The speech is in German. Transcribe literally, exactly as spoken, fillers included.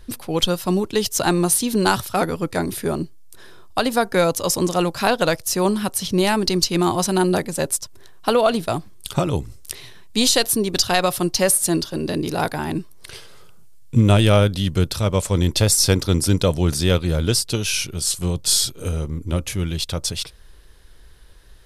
Quote vermutlich zu einem massiven Nachfragerückgang führen. Oliver Görz aus unserer Lokalredaktion hat sich näher mit dem Thema auseinandergesetzt. Hallo Oliver. Hallo. Wie schätzen die Betreiber von Testzentren denn die Lage ein? Naja, die Betreiber von den Testzentren sind da wohl sehr realistisch. Es wird ähm, natürlich tatsächlich